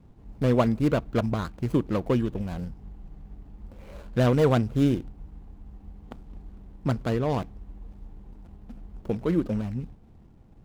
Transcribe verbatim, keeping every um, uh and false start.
ในวันที่แบบลำบากที่สุดเราก็อยู่ตรงนั้นแล้วในวันที่มันไปรอดผมก็อยู่ตรงนั้น